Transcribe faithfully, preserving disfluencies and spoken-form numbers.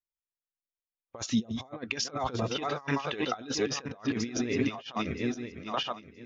Was die Japaner gestern präsentiert haben, stellt alles bisher Dagewesene in den Schatten.